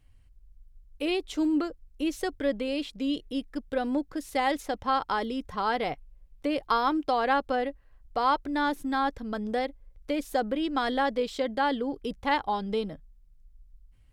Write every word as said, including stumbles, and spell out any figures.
एह् छुंभ इस प्रदेश दी इक प्रमुख सैलसफा आह्‌ली थाह्‌र ऐ ते आमतौरा पर पापनासनाथ मंदर ते सबरीमाला दे शरधालू इत्थै औंदे न।